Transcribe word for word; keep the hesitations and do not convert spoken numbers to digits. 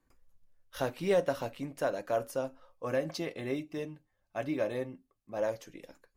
Jakia eta jakintza dakartza oraintxe ereiten ari garen baratxuriak.